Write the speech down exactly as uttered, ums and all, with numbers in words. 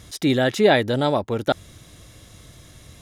स्टिलाचीं आयदनां वापरतात.